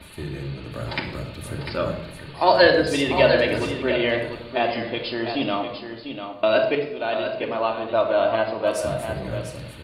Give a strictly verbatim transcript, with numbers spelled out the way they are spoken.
Feed in with the breath, the breath to fit. So I'll edit this video together, make it look prettier, add some pictures, you know. Uh, that's basically what I did to get my lock without the hassle. That's uh, hassle.